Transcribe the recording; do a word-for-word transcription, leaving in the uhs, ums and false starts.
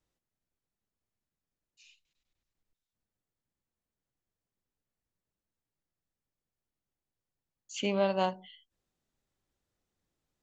Sí, ¿verdad?